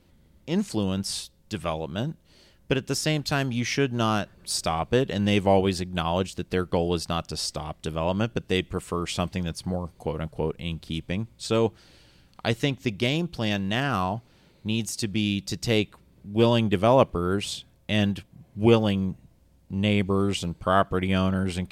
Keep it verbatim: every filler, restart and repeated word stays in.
influence development, but at the same time, you should not stop it. And they've always acknowledged that their goal is not to stop development, but they prefer something that's more, quote unquote, in keeping. So I think the game plan now needs to be to take willing developers and willing neighbors and property owners and